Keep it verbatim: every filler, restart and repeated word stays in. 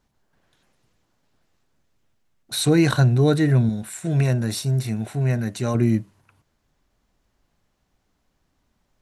所以很多这种负面的心情、负面的焦虑，